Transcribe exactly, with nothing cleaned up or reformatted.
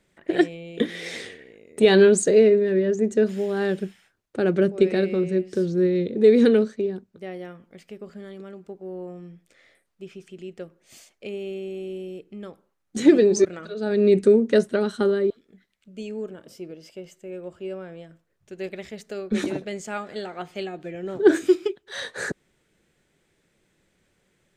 Eh, Tía, no sé, me habías dicho jugar para practicar conceptos pues de, de biología. ya, ya, es que coge un animal un poco mm, dificilito. Eh, no, Pero si no diurna. lo sabes ni tú, que has trabajado ahí. Diurna. Sí, pero es que este que he cogido, madre mía. ¿Tú te crees esto que yo he pensado en la gacela, pero no?